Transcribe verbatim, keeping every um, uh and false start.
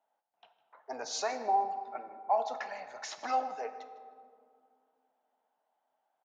In the same moment, an autoclave exploded.